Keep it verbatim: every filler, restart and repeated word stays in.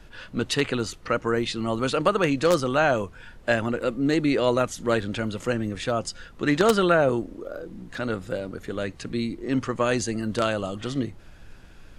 meticulous preparation and all the rest. And by the way, he does allow, uh, when, uh, maybe all that's right in terms of framing of shots, but he does allow uh, kind of, um, if you like, to be improvising in dialogue, doesn't he?